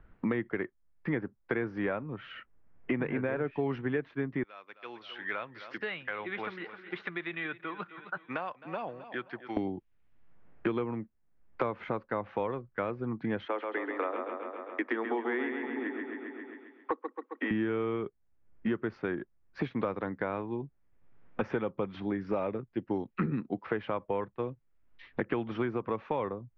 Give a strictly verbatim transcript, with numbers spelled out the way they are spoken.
meio que tinha tipo treze anos e ainda, ainda era com os bilhetes de identidade, aqueles grandes, tipo, sim, que eram viste um vídeo no YouTube? Não, não, eu tipo, eu lembro-me que estava fechado cá fora de casa, não tinha chaves para entrar e tinha um meu veículo e, uh, e eu pensei, se isto não está trancado, a cena para deslizar, tipo, o que fecha a porta, aquilo desliza para fora.